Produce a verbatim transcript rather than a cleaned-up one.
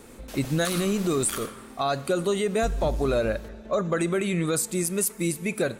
इतना ही नहीं दोस्तों, आजकल तो ये बेहद पॉपुलर है और बड़ी बड़ी यूनिवर्सिटीज़ में स्पीच भी करते